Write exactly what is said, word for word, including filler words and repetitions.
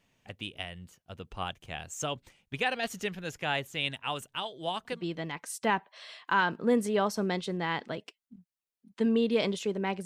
at the end of the podcast. So we got a message in from this guy saying, I was out walking. Be the next step. Um, Lindsay also mentioned that like the media industry, the magazine